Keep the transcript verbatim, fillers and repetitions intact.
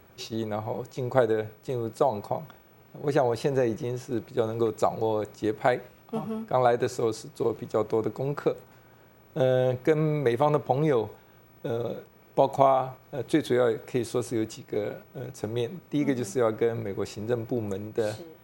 然后尽快的进入状况。我想我现在已经是比较能够掌握节拍，啊，刚来的时候是做比较多的功课，呃，跟美方的朋友，呃，包括呃最主要可以说是有几个呃层面，第一个就是要跟美国行政部门的